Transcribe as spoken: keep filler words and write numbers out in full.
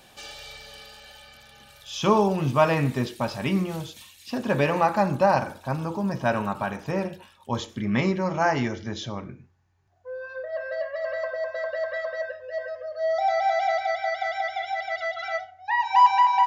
Só uns valentes pasariños se atreveron a cantar cando comezaron a aparecer os primeiros raios de sol.